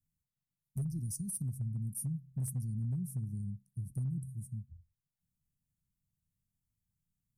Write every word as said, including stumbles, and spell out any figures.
Wenn Sie das Haustelefon benutzen, müssen Sie eine Null vorwählen, auch bei Notrufen.